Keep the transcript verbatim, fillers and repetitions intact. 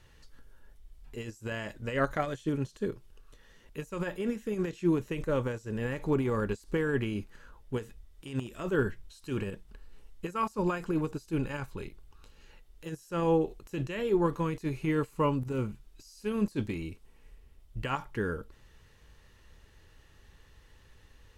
is that they are college students too. And so that anything that you would think of as an inequity or a disparity with any other student is also likely with the student athlete. And so today we're going to hear from the soon to be Doctor